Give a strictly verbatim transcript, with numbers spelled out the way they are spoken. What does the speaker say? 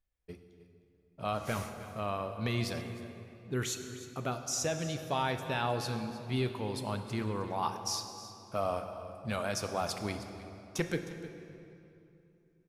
Uh, found uh, amazing. There's about seventy-five thousand vehicles on dealer lots, uh, you know, as of last week. Typically,